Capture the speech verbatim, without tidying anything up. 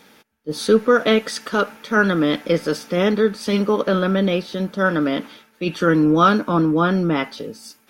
The Super X Cup tournament is a standard single-elimination tournament featuring one-on-one matches.